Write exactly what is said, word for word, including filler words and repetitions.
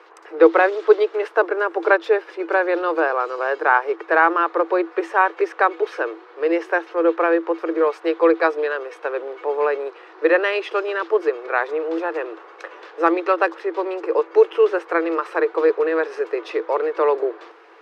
Dopravní podnik města Brna pokračuje v přípravě nové lanové dráhy, která má propojit pisárky s kampusem. Ministerstvo dopravy potvrdilo s několika změnami stavební povolení, vydané již loni na podzim drážním úřadem. Zamítlo tak připomínky odpůrců ze strany Masarykovy univerzity či ornitologů.